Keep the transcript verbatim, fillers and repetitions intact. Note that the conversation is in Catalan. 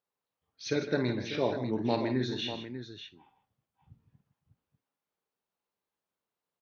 Certament això normalment és així.